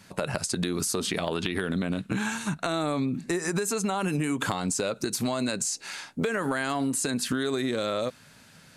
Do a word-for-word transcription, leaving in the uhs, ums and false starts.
That has to do with sociology here in a minute. Um, it, this is not a new concept. It's one that's been around since really uh,